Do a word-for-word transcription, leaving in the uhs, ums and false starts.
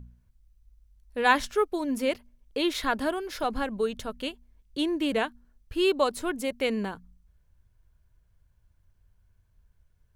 রাষ্ট্রপুঞ্জের এই সাধারণ সভার বৈঠকে ইন্দিরা ফি বছর যেতেন না।